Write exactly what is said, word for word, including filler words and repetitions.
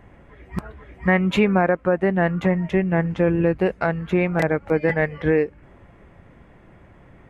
நன்றி மறப்பது நன்றன்று நன்றல்லது அன்றே மறப்பது நன்று.